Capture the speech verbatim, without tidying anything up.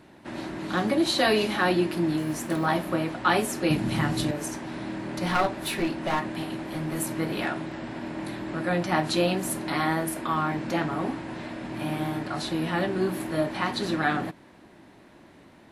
I'm going to show you how you can use the LifeWave Ice Wave patches to help treat back pain in this video. We're going to have James as our demo, and I'll show you how to move the patches around.